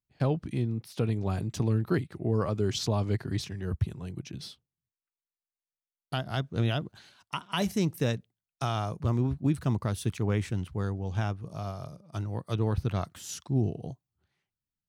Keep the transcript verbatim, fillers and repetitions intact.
help in studying Latin to learn Greek or other Slavic or Eastern European languages? I, I, I mean, I, I think that, uh, I mean, we've come across situations where we'll have uh, an, or, an Orthodox school,